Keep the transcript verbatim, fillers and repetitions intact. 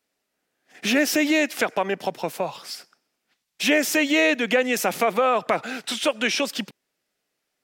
J'ai essayé de faire par mes propres forces. J'ai essayé de gagner sa faveur par toutes sortes de choses qui